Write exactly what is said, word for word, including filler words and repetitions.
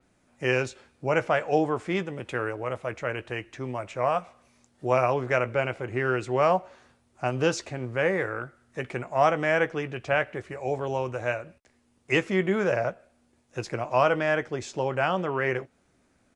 is, what if I overfeed the material? What if I try to take too much off? Well, we've got a benefit here as well. On this conveyor, it can automatically detect if you overload the head. If you do that, it's going to automatically slow down the rate at